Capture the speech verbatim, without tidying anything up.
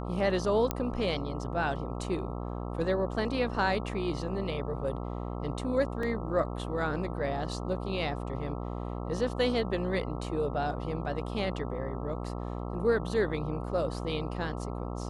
He had his old companions about him, too, for there were plenty of high trees in the neighborhood, and two or three rooks were on the grass looking after him, as if they had been written to about him by the Canterbury rooks, and were observing him closely in consequence.